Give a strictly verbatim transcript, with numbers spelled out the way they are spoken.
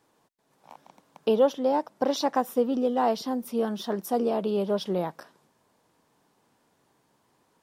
Erosleak presaka zebilela esan zion saltzaileari erosleak.